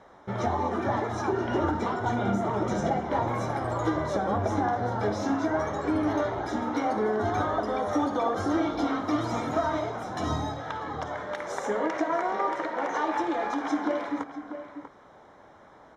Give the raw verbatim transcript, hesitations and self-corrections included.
So Donald, what idea did you get?